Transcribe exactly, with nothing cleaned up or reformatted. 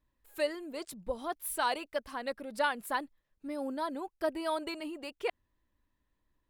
Film ਵਿੱਚ ਬਹੁਤ ਸਾਰੇ ਕਥਾਨਕ ਰੁਝਾਨ ਸਨ! ਮੈਂ ਉਨ੍ਹਾਂ ਨੂੰ ਕਦੇ ਆਉਂਦੇ ਨਹੀਂ ਦੇਖਿਆ।